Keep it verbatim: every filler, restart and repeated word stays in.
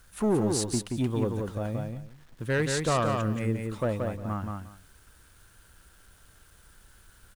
Fools speak evil of the clay. The very stars are made of clay like mine.